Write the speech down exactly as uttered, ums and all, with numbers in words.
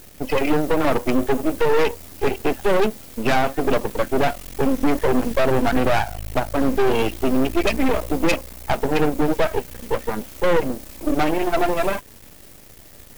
si alguien con norte y un poquito de este sol, ya hace que la temperatura empiece a aumentar de manera bastante significativa, así que a tener en cuenta esta situación. Hoy, mañana, mañana,